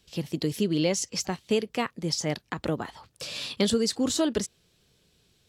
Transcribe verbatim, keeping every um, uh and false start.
Ejército y civiles está cerca de ser aprobado. En su discurso, el presidente